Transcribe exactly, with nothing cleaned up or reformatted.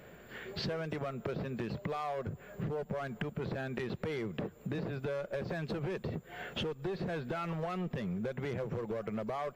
seventy-one percent is plowed, four point two percent is paved. This is the essence of it. So this has done one thing that we have forgotten about.